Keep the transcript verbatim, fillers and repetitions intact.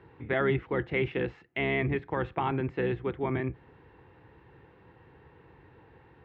very flirtatious in his correspondences with women.